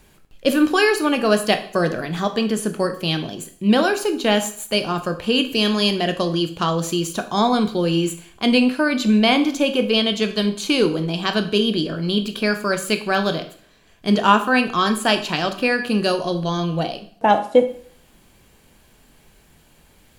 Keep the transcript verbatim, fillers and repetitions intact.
If employers want to go a step further in helping to support families, Miller suggests they offer paid family and medical leave policies to all employees and encourage men to take advantage of them too when they have a baby or need to care for a sick relative. And offering on-site childcare can go a long way. About fifty